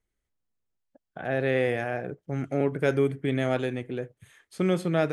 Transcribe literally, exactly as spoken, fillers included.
अरे यार तुम ऊंट का दूध पीने वाले निकले। सुनो सुनो